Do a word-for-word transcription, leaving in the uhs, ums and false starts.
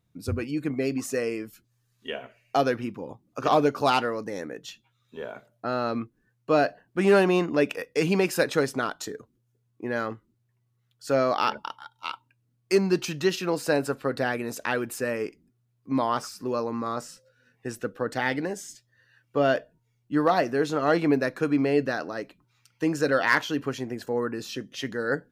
So, but you can maybe save yeah other people, yeah. other collateral damage. Yeah. Um, but but you know what I mean? Like he makes that choice not to, you know. So yeah. I, I, in the traditional sense of protagonist, I would say Moss, Llewellyn Moss, is the protagonist. But you're right. There's an argument that could be made that like things that are actually pushing things forward is Sh- Shigur.